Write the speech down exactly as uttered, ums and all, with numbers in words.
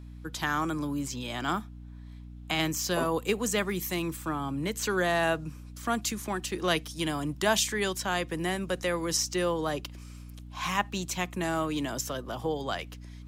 town in Louisiana. And so it was everything from Nitzareb, front two forty-two, like, you know, industrial type. And then, but there was still like happy techno, you know, so the whole like